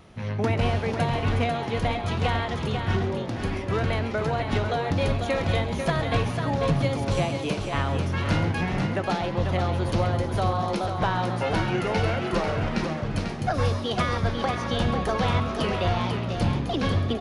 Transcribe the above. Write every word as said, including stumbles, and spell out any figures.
When everybody tells you that you gotta be cool, remember what you learned in church and Sunday school. Just check it out. The Bible tells us what it's all about. Oh, you know that's right. So if you have a question, go ask your dad. And he can